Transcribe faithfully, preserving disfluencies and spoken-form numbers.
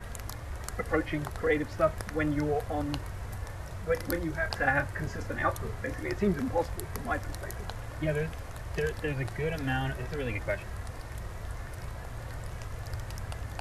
approaching creative stuff when you're on, when, when you have to have consistent output. Basically, it seems impossible from my perspective. Yeah, there's there, there's a good amount. It's a really good question.